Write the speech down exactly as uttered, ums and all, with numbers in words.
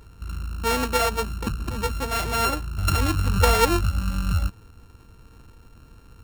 We're going to be able to fix the condition right now. I need to go.